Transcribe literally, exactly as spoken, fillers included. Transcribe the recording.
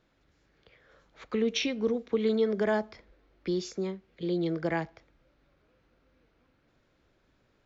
включи группу ленинград песня ленинград